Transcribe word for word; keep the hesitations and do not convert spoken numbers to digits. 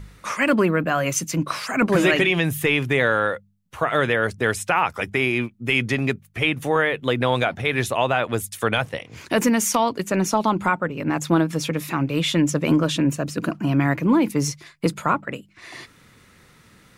incredibly rebellious. It's incredibly because they like, couldn't even save their or their their stock. Like they they didn't get paid for it. Like no one got paid. Just all that was for nothing. It's an assault. It's an assault on property, and that's one of the sort of foundations of English and subsequently American life is is property.